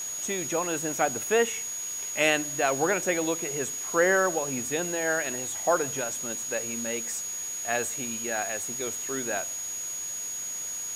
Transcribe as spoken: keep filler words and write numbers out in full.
two, Jonah is inside the fish, and uh, we're going to take a look at his prayer while he's in there and his heart adjustments that he makes as he uh, as he goes through that.